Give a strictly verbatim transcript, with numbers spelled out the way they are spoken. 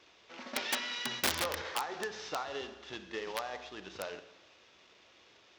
So I decided today, well I actually decided